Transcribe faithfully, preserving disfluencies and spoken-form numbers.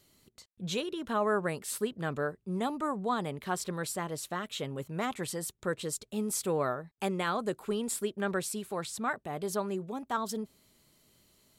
J D Power ranks Sleep Number number one in customer satisfaction with mattresses purchased in-store. And now the Queen Sleep Number C four Smart Bed is only one thousand